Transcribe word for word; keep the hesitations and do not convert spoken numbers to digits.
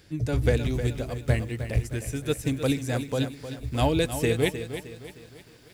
the value with the appended text. This is the simple example. Now let's save it.